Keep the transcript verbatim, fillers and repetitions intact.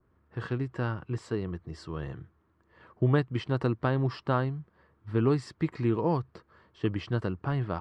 החליטה לסיים את נישואיהם. הוא מת בשנת אלפיים ושתיים ולא הספיק לראות שבשנת אלפיים ואחת